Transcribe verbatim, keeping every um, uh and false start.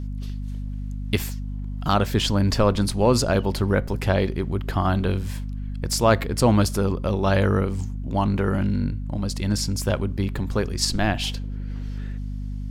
if artificial intelligence was able to replicate, it would kind of, it's like, it's almost a, a layer of wonder and almost innocence that would be completely smashed.